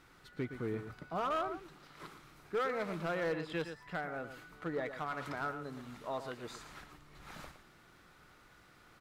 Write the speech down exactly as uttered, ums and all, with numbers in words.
speak for you. Um, growing up in Telluride is just kind of a pretty iconic mountain, and also just